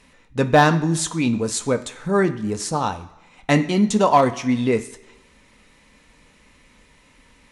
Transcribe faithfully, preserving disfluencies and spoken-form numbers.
The bamboo screen was swept hurriedly aside, and into the archway Lith